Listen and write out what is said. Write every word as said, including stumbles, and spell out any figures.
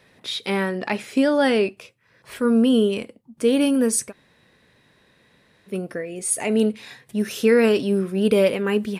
And I feel like, for me, dating this guy, grace, I mean, you hear it, you read it, it might be